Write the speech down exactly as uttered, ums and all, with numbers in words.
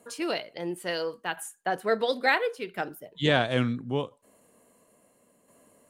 to it. And so that's, that's where bold gratitude comes in. Yeah. And we'll,